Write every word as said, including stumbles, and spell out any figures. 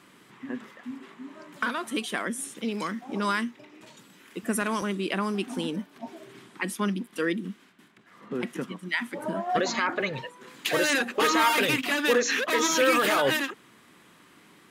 I don't take showers anymore. You know why? Because I don't want to be. I don't want to be clean. I just want to be dirty. Like the kids in Africa. What is happening? What is, what is happening? What is, is server health?